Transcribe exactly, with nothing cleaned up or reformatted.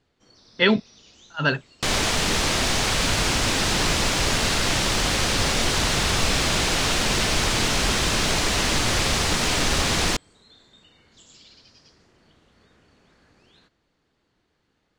Es un... Ah, dale.